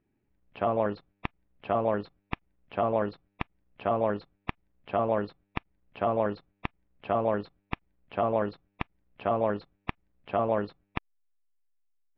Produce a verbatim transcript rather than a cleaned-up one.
Chalars, Chalars, Chalars, Chalars, Chalars, Chalars, Chalars, Chalars, Chalars, Chalars.